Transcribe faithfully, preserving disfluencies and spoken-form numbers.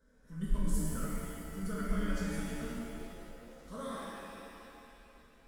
군립하고 있습니다. 군사를 관리하시겠습니까? 가라!